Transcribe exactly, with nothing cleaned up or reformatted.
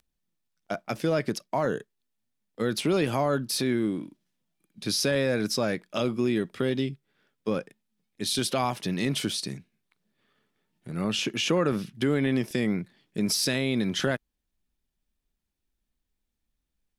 I feel like it's art, or it's really hard to to say that it's like ugly or pretty, but it's just often interesting. You know, sh- short of doing anything insane and trash.